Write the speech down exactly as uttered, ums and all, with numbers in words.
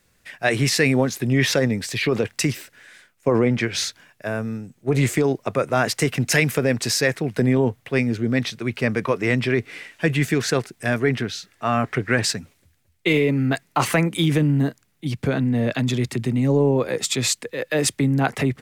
Uh, he's saying he wants the new signings to show their teeth for Rangers. Um, what do you feel about that? It's taken time for them to settle. Danilo playing, as we mentioned, at the weekend, but got the injury. How do you feel Celt- uh, Rangers are progressing? Um, I think even you put in the injury to Danilo, it's just it's been that type